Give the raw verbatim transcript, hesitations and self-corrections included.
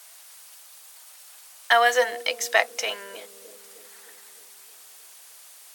I wasn't expecting